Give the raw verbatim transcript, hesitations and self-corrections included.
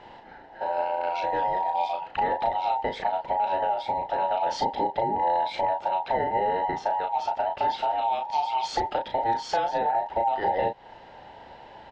C'est quatre-vingt-seize et un point